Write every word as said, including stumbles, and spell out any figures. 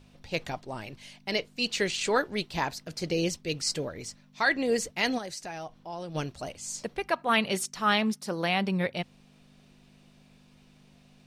pickup line, and it features short recaps of today's big stories, hard news, and lifestyle all in one place. The pickup line is timed to land in your